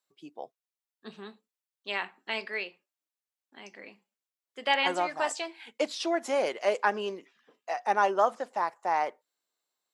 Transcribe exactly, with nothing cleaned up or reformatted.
people. Mm-hmm. Yeah, I agree. I agree. Did that answer your that. question? It sure did. I, I mean, and I love the fact that